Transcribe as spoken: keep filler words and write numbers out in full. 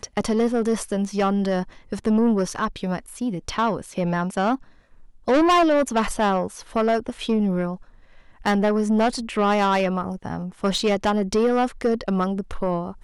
At a little distance yonder, if the moon was up, you might see the towers here, ma'amselle. All my lord's vassals followed the funeral, and there was not a dry eye among them, for she had done a deal of good among the poor.